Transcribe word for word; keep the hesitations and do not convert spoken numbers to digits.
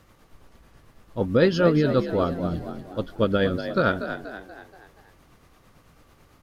"Obejrzał je dokładnie, odkładając te."